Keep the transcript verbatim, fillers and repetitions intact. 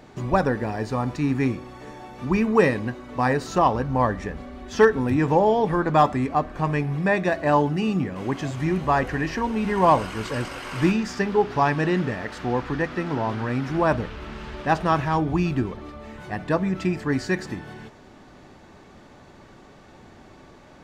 weather guys on T V. We win by a solid margin. Certainly, you've all heard about the upcoming Mega El Nino, which is viewed by traditional meteorologists as the single climate index for predicting long-range weather. That's not how we do it. At W T three sixty,